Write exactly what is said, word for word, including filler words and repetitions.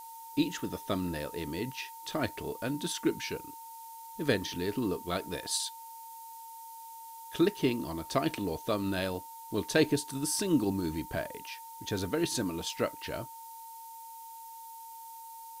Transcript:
each with a thumbnail image, title and description. Eventually it'll look like this. Clicking on a title or thumbnail will take us to the single movie page, which has a very similar structure.